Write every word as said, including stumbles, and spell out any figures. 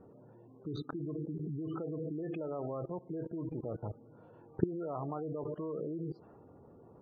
तो उसकी जो जिसका जो प्लेट लगा हुआ था प्लेट टूट चुका था। फिर हमारे डॉक्टर एम्स